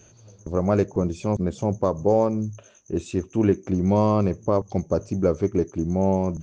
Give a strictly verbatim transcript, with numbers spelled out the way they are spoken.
Vraiment, les conditions ne sont pas bonnes et surtout le climat n'est pas compatible avec le climat